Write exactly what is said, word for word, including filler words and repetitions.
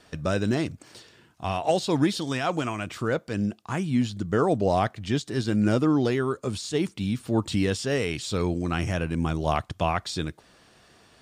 by the name. Uh, also, recently I went on a trip and I used the barrel block just as another layer of safety for T S A. So when I had it in my locked box in a